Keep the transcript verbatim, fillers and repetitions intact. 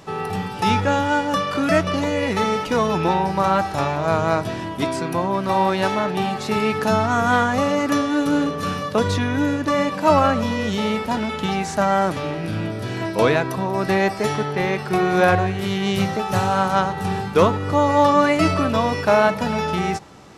日が暮れて今日もまたいつもの山道帰る。途中で可愛いたぬきさん親子でテクテク歩いてた。どこへ行くのかたぬき